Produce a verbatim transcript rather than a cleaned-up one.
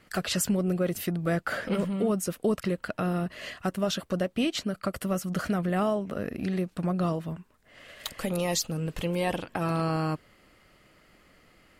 как сейчас модно говорить, фидбэк, uh-huh. отзыв, отклик э, от ваших подопечных как-то вас вдохновлял или помогал вам? Конечно. Например, э,